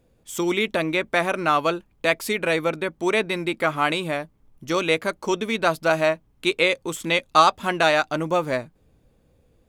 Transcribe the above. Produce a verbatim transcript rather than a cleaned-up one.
ਸੂਲੀ ਟੰਗੇ ਪਹਿਰ novel taxi driver ਦੇ ਪੂਰੇ ਦਿਨ ਦੀ ਕਹਾਣੀ ਹੈ, ਜੋ ਲੇਖਕ ਖੁਦ ਵੀ ਦੱਸਦਾ ਹੈ ਕਿ ਇਹ ਉਸ ਨੇ ਆਪ ਹੰਢਾਇਆ ਅਨੁਭਵ ਹੈ।